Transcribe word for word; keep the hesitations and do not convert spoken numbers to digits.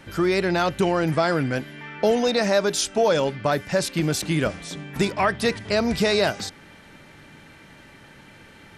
Create an outdoor environment only to have it spoiled by pesky mosquitoes. The Arctic M K S